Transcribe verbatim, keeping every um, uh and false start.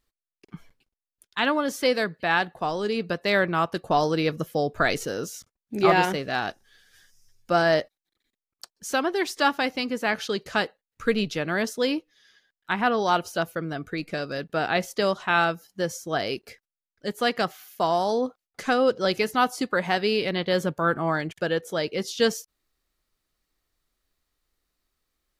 I don't want to say they're bad quality, but they are not the quality of the full prices. Yeah. I'll just say that. But some of their stuff I think is actually cut pretty generously. I had a lot of stuff from them pre-COVID, but I still have this, like, it's like a fall coat. Like, it's not super heavy and it is a burnt orange, but it's like, it's just